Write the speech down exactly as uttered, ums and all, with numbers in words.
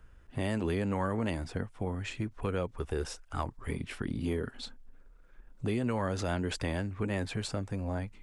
And Leonora would answer, for she put up with this outrage for years. Leonora, as I understand, would answer something like,